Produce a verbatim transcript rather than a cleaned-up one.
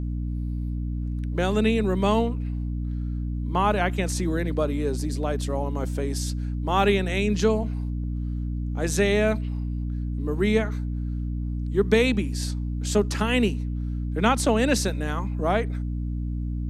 Melanie and Ramon. Marty, I can't see where anybody is. These lights are all in my face. Marty and Angel. Isaiah. Maria. Your babies. They're so tiny. They're not so innocent now, right?